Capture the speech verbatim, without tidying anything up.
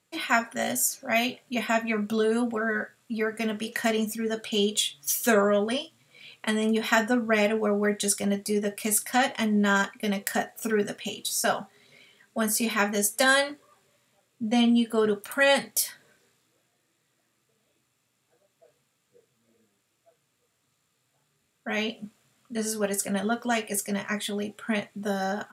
have this, right? You have your blue where you're going to be cutting through the page thoroughly. And then you have the red where we're just going to do the kiss cut and not going to cut through the page. So once you have this done, then you go to print. Right? This is what it's going to look like. It's going to actually print the